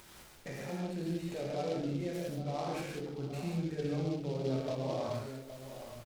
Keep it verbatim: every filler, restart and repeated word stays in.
Er kannte sich dabei in die ersten badestücke-Routinen der Longboarder-Bauart.